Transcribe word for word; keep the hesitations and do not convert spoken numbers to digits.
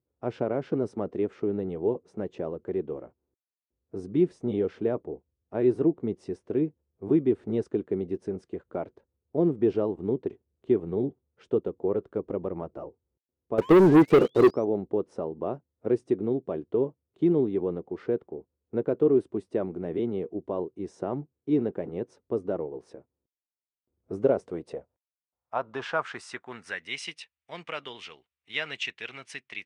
ошарашенно смотревшую на него с начала коридора. Сбив с нее шляпу, а из рук медсестры выбив несколько медицинских карт, он вбежал внутрь, кивнул, что-то коротко пробормотал. Потом вытер рукавом пот со лба, расстегнул пальто, кинул его на кушетку, на которую спустя мгновение упал и сам, и, наконец, поздоровался. «Здравствуйте». Отдышавшись секунд за десять, он продолжил: «Я на четырнадцать тридцать».